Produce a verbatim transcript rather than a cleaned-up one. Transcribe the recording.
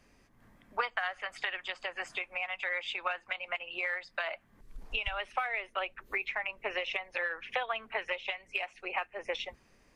with us instead of just as a student manager as she was many, many years. But, you know, as far as like returning positions or filling positions, yes, we have positions